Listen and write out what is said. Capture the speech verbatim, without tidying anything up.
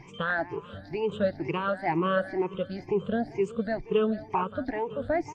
Estado, vinte e oito graus é a máxima prevista em Francisco Beltrão e Pato Branco faz